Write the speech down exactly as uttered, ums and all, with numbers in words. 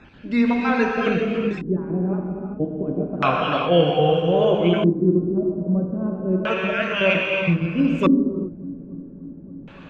ดีมากๆเลยคุณอย่างนะครับผมปวดก็ตาโอ้โหมีคุณคือธรรมชาติเลยต้นไม้เลยสุด